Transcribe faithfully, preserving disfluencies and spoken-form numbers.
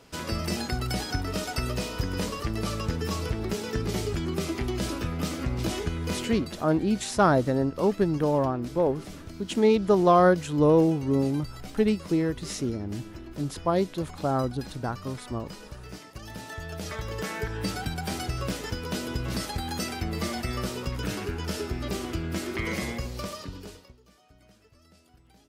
Street on each side and an open door on both, which made the large, low room pretty clear to see in, in spite of clouds of tobacco smoke.